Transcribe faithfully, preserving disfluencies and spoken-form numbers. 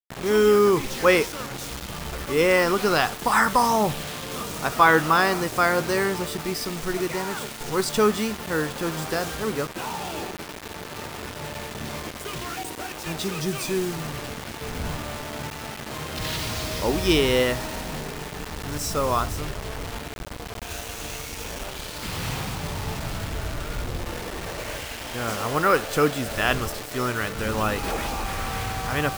Ooh, wait. Yeah, look at that. Fireball! I fired mine, they fired theirs. That should be some pretty good damage. Where's Choji? Or Choji's dead. There we go. Jutsu. Oh yeah. This is so awesome. Yeah, I wonder what Choji's dad must be feeling right there. Like, having a